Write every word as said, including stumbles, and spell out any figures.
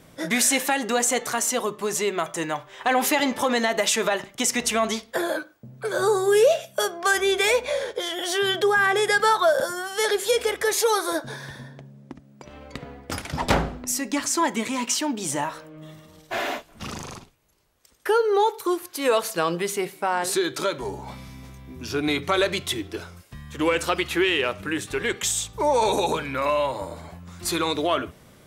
Bucéphale doit s'être assez reposé maintenant. Allons faire une promenade à cheval. Qu'est-ce que tu en dis? euh, euh, Oui, euh, bonne idée. Je, je dois aller d'abord euh, vérifier quelque chose. Ce garçon a des réactions bizarres. Comment trouves-tu Orsland, Bucéphale? C'est très beau. Je n'ai pas l'habitude. Tu dois être habitué à plus de luxe. Oh non! C'est l'endroit le